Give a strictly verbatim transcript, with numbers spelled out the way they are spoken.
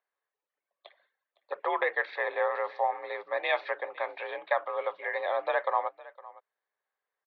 The two-decade failure reform leave many African countries incapable of leading another economic.